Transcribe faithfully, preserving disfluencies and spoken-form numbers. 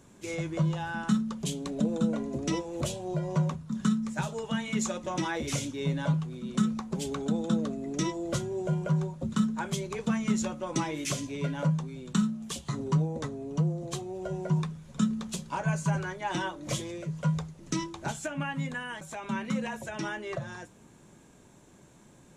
Gevinha, oh, sabu vai só tomar irengue na qui, oh, amigo vai só tomar irengue na qui, oh, arasananya ule, rasamani na samani rasamani ras.